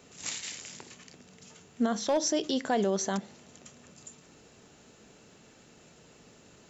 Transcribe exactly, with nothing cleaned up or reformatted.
насосы и колеса